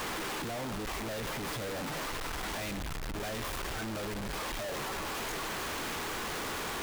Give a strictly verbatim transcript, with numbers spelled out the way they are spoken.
love with life which I am, and life unloving all.